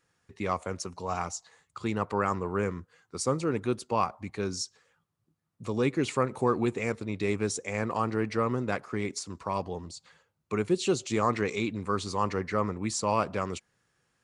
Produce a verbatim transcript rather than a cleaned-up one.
the offensive glass, clean up around the rim, the Suns are in a good spot because the Lakers front court with Anthony Davis and Andre Drummond, that creates some problems. But if it's just DeAndre Ayton versus Andre Drummond, we saw it down the